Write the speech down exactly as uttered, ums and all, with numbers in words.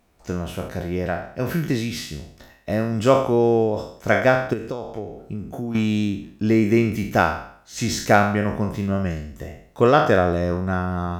per una sua carriera. È un film tesissimo, è un gioco fra gatto e topo in cui le identità si scambiano continuamente. Collateral è una